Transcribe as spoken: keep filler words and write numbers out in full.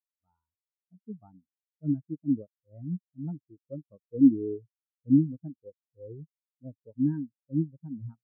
ว่าปัจจุบันเจ้าหน้าที่ตำรวจแฝงกำลังสืบสวนสอบสวนอยู่แต่ยังบ่ทันเปิดเผยและพวกนางก็ยังบ่ทันได้รับ